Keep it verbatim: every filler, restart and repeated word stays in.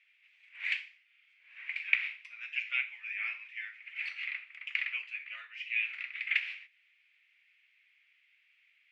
And then just back over the island here, built-in garbage can.